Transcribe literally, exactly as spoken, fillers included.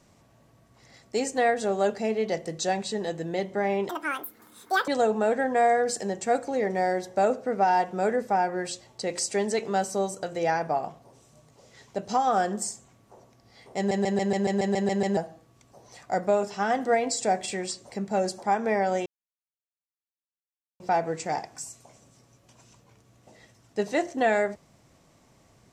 These nerves are located at the junction of the midbrain. The oculomotor nerves and the trochlear nerves both provide motor fibers to extrinsic muscles of the eyeball. The pons and then then then then then then then then are both hindbrain structures composed primarily of fiber tracts. The fifth nerve